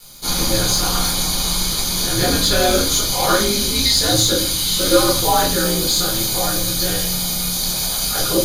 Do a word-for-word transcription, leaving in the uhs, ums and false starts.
S I. And nematodes are U V sensitive, so don't apply during the sunny part of the day. I